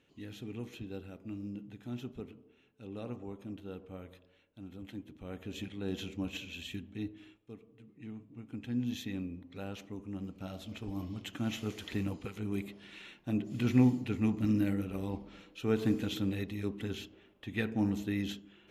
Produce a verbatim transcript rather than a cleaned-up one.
Yes, I would love to see that happening. The council put a lot of work into that park, and I don't think the park is utilised as much as it should be. But you're, we're continually seeing glass broken on the paths and so on, which the council have to clean up every week. And there's no there's no bin there at all. So I think that's an ideal place to get one of these.